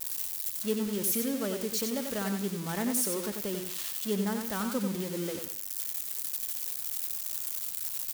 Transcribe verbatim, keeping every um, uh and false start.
என்னுடைய சிறு வயது செல்ல பிராணியின் மரண சோகத்தை என்னால் தாங்க முடியவில்லை.